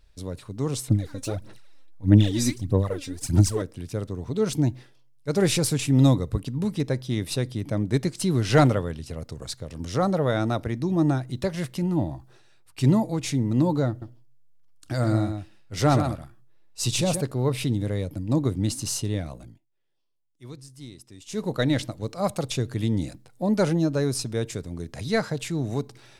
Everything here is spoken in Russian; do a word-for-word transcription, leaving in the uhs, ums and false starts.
назвать художественной, хотя у меня язык не поворачивается назвать литературу художественной, которой сейчас очень много. Покетбуки такие, всякие там детективы, жанровая литература, скажем. Жанровая, она придумана, и также в кино. В кино очень много э, жанра. жанра. Сейчас, Сейчас такого вообще невероятно много вместе с сериалами. И вот здесь, то есть человеку, конечно, вот автор человек или нет, он даже не отдает себе отчет. Он говорит, а я хочу вот